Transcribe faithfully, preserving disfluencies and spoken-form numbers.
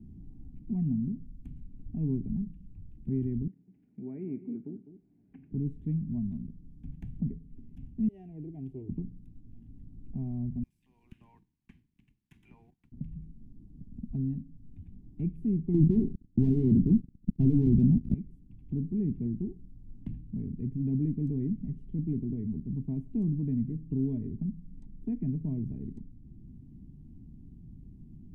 One ഉണ്ട്. അതുപോലെ തന്നെ വേരിയബിൾ വൈ ഈക്വൽ ടു ഒരു സ്ട്രിങ് വൺ ഉണ്ട്. ഓക്കെ, ഇനി ഞാനിവിടെ ഒരു കൺസോൾ ഇട്ടു. കൺസോൾ ഡോട്ട് ലോഗ് അത് ഞാൻ എക്സ് ഈക്വൽ ടു വൈ എടുത്തു. അതുപോലെ തന്നെ X triple equal to Y എടുത്തു. X double equal to വൈയും X triple equal to വൈയും കൊടുത്തു. അപ്പോൾ ഫസ്റ്റ് ഔട്ട്പുട്ട് എനിക്ക് ട്രൂ ആയിരിക്കും, സെക്കൻഡ് ഫാൾസ് ആയിരിക്കും.